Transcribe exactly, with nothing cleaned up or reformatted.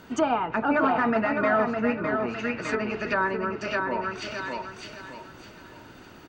Dad, I feel okay. like I'm in that Meryl Streep movie, sitting at the dining room table.